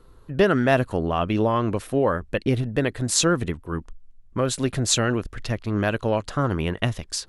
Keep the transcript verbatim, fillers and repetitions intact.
It had been a medical lobby long before, but it had been a conservative group, mostly concerned with protecting medical autonomy and ethics.